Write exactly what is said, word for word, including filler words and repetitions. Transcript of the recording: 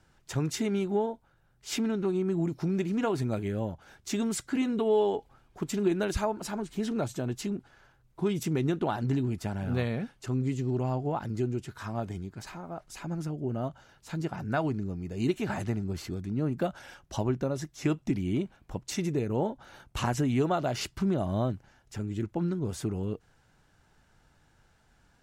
정치의 힘이고 시민운동의 힘이 우리 국민들의 힘이라고 생각해요. 지금 스크린도 고치는 거 옛날에 사업, 사무소 계속 났었잖아요. 지금 거의 지금 몇 년 동안 안 들리고 있잖아요. 네. 정규직으로 하고 안전조치가 강화되니까 사, 사망사고나 산재가 안 나고 있는 겁니다. 이렇게 가야 되는 것이거든요. 그러니까 법을 떠나서 기업들이 법 취지대로 봐서 위험하다 싶으면 정규직을 뽑는 것으로